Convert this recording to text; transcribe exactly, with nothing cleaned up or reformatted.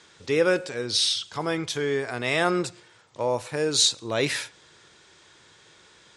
David is coming to an end of his life.